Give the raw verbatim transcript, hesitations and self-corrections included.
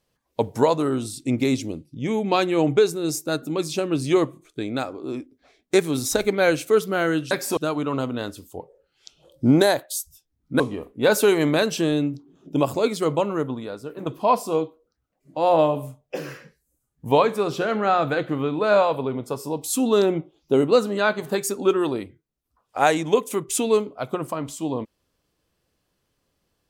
a brother's engagement. You mind your own business. That the Moshe Shemer is your thing. Now, if it was a second marriage, first marriage, that we don't have an answer for. Next, yesterday we mentioned the Machlokes Rabbanan Rebbe Eliezer in the pasuk of V'oitel Shemra V'ekrev Le'Leah V'leimitzasel Psulim. The Rebbe Eliezer Yaakov takes it literally. I looked for Psulim, I couldn't find Psulim.